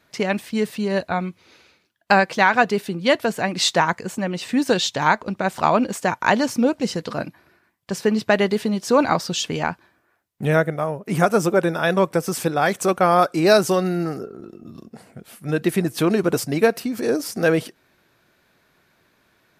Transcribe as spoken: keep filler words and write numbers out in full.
viel, viel ähm, äh, klarer definiert, was eigentlich stark ist, nämlich physisch stark. Und bei Frauen ist da alles Mögliche drin. Das finde ich bei der Definition auch so schwer. Ja, genau. Ich hatte sogar den Eindruck, dass es vielleicht sogar eher so ein, eine Definition über das Negativ ist, nämlich